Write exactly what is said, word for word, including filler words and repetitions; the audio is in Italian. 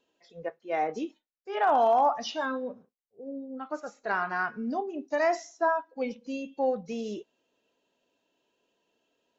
trekking a piedi, però c'è un- una cosa strana, non mi interessa quel tipo di